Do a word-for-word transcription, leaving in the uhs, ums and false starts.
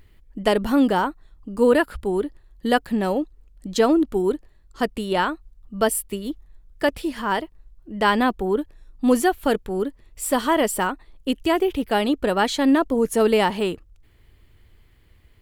दरभंगा, गोरखपूर, लखनौ, जौनपूर, हतिया, बस्ती, कथिहार, दानापूर, मुझफ्फरपूर, सहारसा इत्यादी ठिकाणी प्रवाशांना पोहोचवले आहे.